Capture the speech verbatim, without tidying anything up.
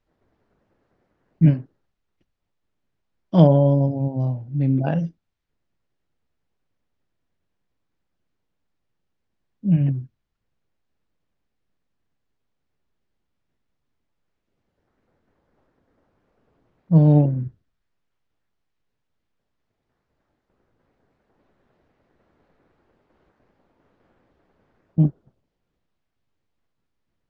嗯，哦，明白了。嗯哦，嗯